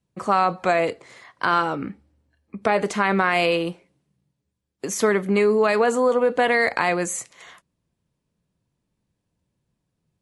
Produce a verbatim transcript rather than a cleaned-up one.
club, but um, by the time I sort of knew who I was a little bit better, I was